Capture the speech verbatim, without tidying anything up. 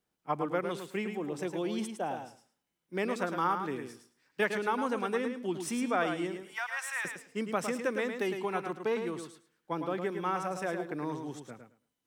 a volvernos frívolos, egoístas, menos amables. Reaccionamos de manera impulsiva y, y a veces impacientemente y con atropellos cuando alguien más hace algo que no nos gusta.